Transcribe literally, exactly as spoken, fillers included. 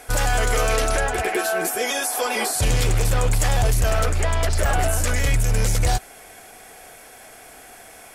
Bitch, you think it's funny shit, get your cash out. Got me tweaked in the sky.